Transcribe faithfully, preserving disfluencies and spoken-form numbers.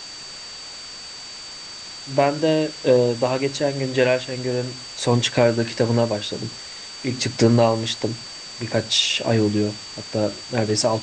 Ben de e, daha geçen gün Celal Şengör'ün son çıkardığı kitabına başladım. İlk çıktığında almıştım. Birkaç ay oluyor. Hatta neredeyse